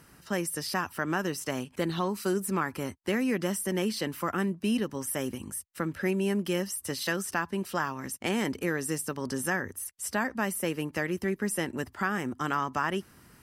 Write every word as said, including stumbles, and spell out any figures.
place to shop for Mother's Day than Whole Foods Market. They're your destination for unbeatable savings, from premium gifts to show-stopping flowers and irresistible desserts. Start by saving thirty-three percent with Prime on all body